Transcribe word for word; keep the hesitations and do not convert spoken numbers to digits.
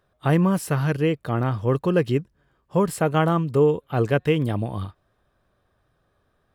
ᱟᱭᱢᱟ ᱥᱟᱦᱟᱨ ᱨᱮ ᱠᱟᱬᱟ ᱦᱚᱲᱠᱚ ᱞᱟᱹᱜᱤᱫ ᱦᱚᱲ ᱥᱟᱜᱟᱲᱚᱢ ᱫᱚ ᱟᱞᱜᱟᱛᱮ ᱧᱟᱢᱚᱜᱼᱟ ᱾